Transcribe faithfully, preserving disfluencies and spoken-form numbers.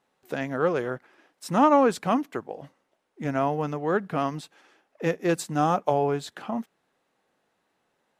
thing earlier, it's not always comfortable. You know, when the word comes, it, it's not always comfortable.